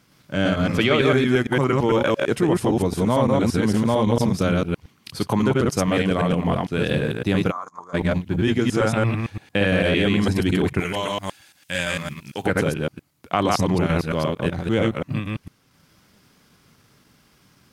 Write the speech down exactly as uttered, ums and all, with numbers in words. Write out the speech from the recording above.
Mm. För jag, jag, jag, jag kollade på, jag, jag tror det var fotbollsfinalen eller semifinalen, något sånt där, så kom det upp ett samma meddelande om att det är en bra vägen bebyggelse. Mm. Eh, jag minns inte vilka orter det var. Eh, och att alla som bor här ska evakuera. Mm.